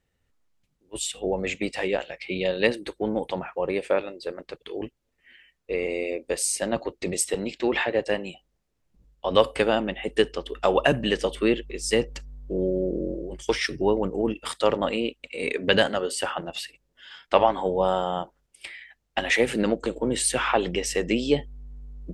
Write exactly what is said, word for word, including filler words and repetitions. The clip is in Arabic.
بص، هو مش بيتهيأ لك، هي لازم تكون نقطة محورية فعلا زي ما انت بتقول. إيه، بس انا كنت مستنيك تقول حاجة تانية ادق بقى من حتة تطوير او قبل تطوير الذات، و- ونخش جواه ونقول اخترنا ايه, إيه بدأنا بالصحة النفسية. طبعا هو انا شايف ان ممكن يكون الصحة الجسدية